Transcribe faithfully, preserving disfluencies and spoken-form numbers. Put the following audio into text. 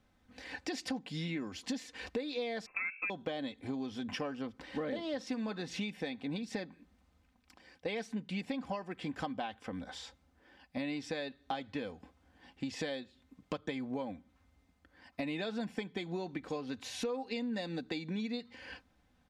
This took years. Just they asked Bill Bennett, who was in charge of. Right. They asked him, "What does he think?" And he said, "They asked him, do you think Harvard can come back from this?" And he said, "I do." He said, "But they won't." And he doesn't think they will because it's so in them that they need it